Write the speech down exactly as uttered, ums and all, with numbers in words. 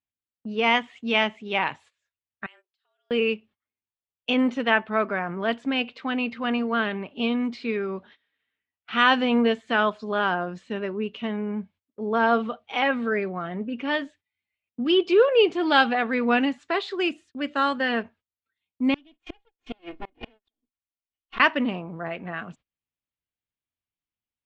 Yes, yes, yes. I'm totally into that program. Let's make twenty twenty-one into having the self-love so that we can love everyone because we do need to love everyone, especially s- with all the negativity that is happening right now.